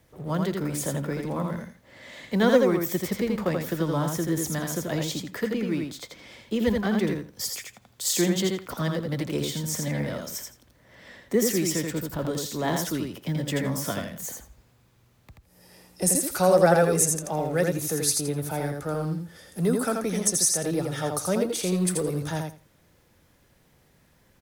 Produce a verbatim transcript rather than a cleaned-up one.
one degree centigrade warmer. In other words, the tipping point for the loss of this massive ice sheet could be reached even under st- stringent climate mitigation scenarios. This research was published last week in the journal Science. As if Colorado isn't already thirsty and fire-prone, a new comprehensive study on how climate change will impact